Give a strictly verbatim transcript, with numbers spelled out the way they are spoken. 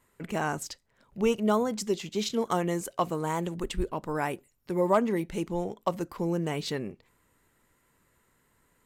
podcast. We acknowledge the traditional owners of the land of which we operate, the Wurundjeri people of the Kulin Nation.